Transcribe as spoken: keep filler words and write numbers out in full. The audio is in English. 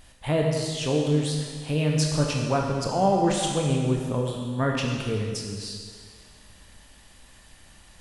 Heads, shoulders, hands clutching weapons, all were swinging with those marching cadences.